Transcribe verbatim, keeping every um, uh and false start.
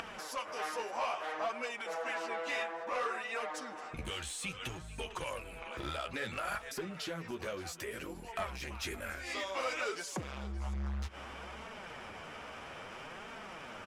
Something so hot, I made this bitch get blurry onto Golcito Bocón, La Nena, Santiago del Estero, Argentina.